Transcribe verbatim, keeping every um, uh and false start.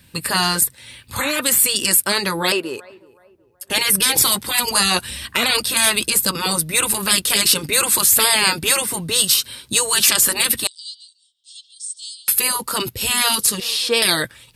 because privacy is underrated. And it's getting to a point where I don't care if it's the most beautiful vacation, beautiful sun, beautiful beach, you with your significant feel compelled to share